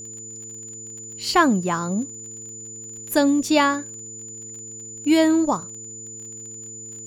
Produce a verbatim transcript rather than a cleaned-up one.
上扬，增加，冤枉。